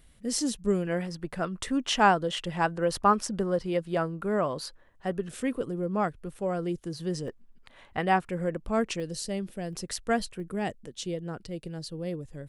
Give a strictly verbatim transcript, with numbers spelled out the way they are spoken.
Missus Bruner has become too childish to have the responsibility of young girls, had been frequently remarked before Aletha's visit, and after her departure the same friends expressed regret that she had not taken us away with her.